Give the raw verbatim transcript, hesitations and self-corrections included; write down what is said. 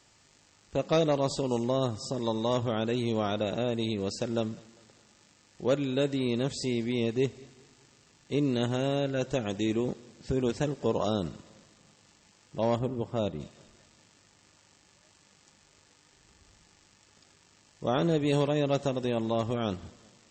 فقال رسول الله صلى الله عليه وعلى آله وسلم: والذي نفسي بيده إنها لتعدل ثلث القرآن. رواه البخاري. وعن أبي هريرة رضي الله عنه